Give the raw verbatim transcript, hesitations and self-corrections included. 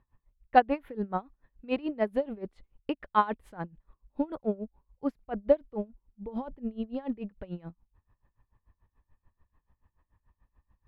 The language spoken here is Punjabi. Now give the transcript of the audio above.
ਕਦੇ ਫ਼ਿਲਮਾਂ ਮੇਰੀ ਨਜ਼ਰ ਵਿੱਚ ਇੱਕ ਆਰਟ ਸਨ, ਹੁਣ ਉਹ ਉਸ ਪੱਧਰ ਤੋਂ ਬਹੁਤ ਨੀਵੀਆਂ ਡਿੱਗ ਪਈਆਂ.